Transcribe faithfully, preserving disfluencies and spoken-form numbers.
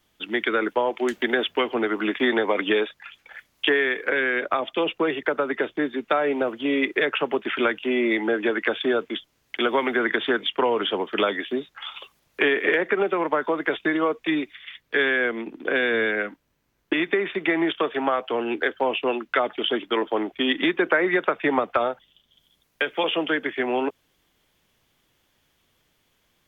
και τα λοιπά, όπου οι ποινές που έχουν επιβληθεί είναι βαριές. Και ε, αυτός που έχει καταδικαστεί ζητάει να βγει έξω από τη φυλακή με διαδικασία της, τη λεγόμενη διαδικασία της πρόωρης αποφυλάκησης. Ε, έκρινε το Ευρωπαϊκό Δικαστήριο ότι ε, ε, είτε οι συγγενείς των θυμάτων, εφόσον κάποιος έχει δολοφονηθεί, είτε τα ίδια τα θύματα, εφόσον το επιθυμούν,